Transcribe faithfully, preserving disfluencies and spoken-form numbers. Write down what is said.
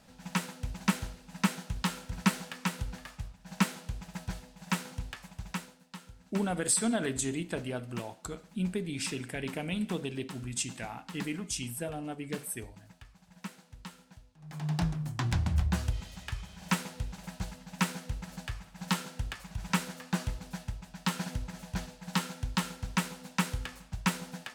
Una versione alleggerita di AdBlock impedisce il caricamento delle pubblicità e velocizza la navigazione.